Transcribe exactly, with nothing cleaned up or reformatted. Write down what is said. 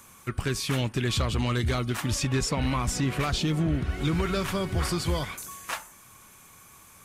Pression, téléchargement légal depuis le six décembre, massif, lâchez-vous. Le mot de la fin pour ce soir.